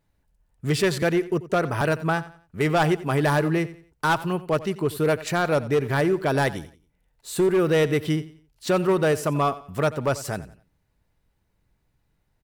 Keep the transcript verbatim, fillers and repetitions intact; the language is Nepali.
विशेष गरी उत्तर भारतमा विवाहित महिलाहरूले आफ्नो पतिको सुरक्षा र दीर्घायुका लागि सूर्योदयदेखि चन्द्रोदयसम्म व्रत बस्छन्।